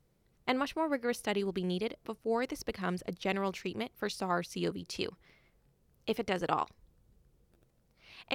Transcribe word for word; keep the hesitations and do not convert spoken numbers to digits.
And much more rigorous study will be needed before this becomes a general treatment for SARS-C o V two, if it does at all.